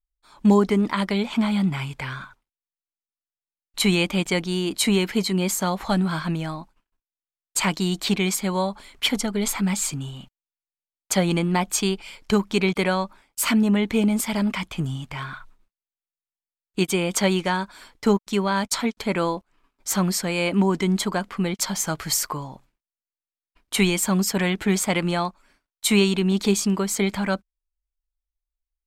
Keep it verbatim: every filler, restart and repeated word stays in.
모든 악을 행하였나이다. 주의 대적이 주의 회중에서 헌화하며 자기 길을 세워 표적을 삼았으니 저희는 마치 도끼를 들어 삼림을 베는 사람 같으니이다. 이제 저희가 도끼와 철퇴로 성소의 모든 조각품을 쳐서 부수고 주의 성소를 불사르며 주의 이름이 계신 곳을 더럽